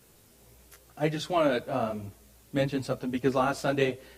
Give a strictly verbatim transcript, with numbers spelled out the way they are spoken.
I just want to um, mention something, because last Sunday